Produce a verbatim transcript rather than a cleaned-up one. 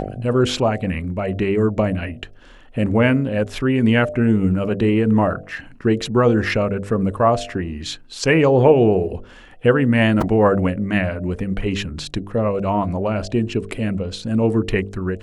never slackening by day or by night. And when, at three in the afternoon of a day in March, Drake's brothers shouted from the cross trees, "Sail ho!" every man aboard went mad with impatience to crowd on the last inch of canvas and overtake the rich